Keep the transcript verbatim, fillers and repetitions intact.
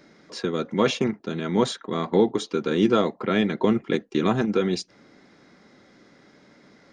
Kavatsevad Washington ja Moskva hoogustada Ida-Ukraina konflikti lahendamist?